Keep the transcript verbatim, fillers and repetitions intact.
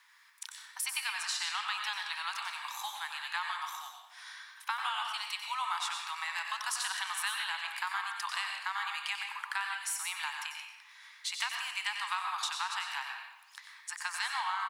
עשיתי גם איזה שאלון באינטרנט לגלות אם אני בחור, ואני לגמרי בחור. אף פעם לא הלכתי לטיפול או משהו דומה, והפודקאסט שלכם עוזר לי להבין כמה אני טועה וכמה אני מגיע מקולקל לניסויים לעתיד. שיתפתי ידידה טובה במחשבה שהייתה לי. זה כזה נורא